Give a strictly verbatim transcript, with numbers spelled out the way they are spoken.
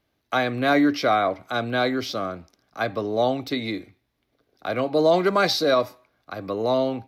I am now your child. I am now your son. I belong to you. I don't belong to myself. I belong